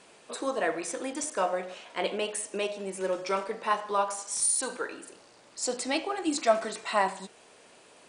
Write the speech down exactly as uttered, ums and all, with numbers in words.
tool that I recently discovered, and it makes making these little drunkard path blocks super easy. So to make one of these drunkard path